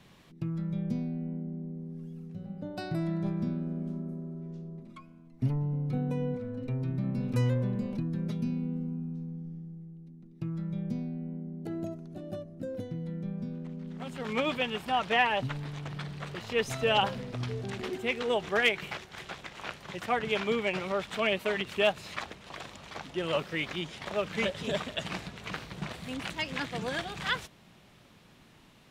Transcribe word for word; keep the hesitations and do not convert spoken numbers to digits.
Once we're moving, it's not bad. It's just, uh, we take a little break. It's hard to get moving in the first twenty or thirty steps. Get a little creaky. A little creaky. Things tighten up a little faster.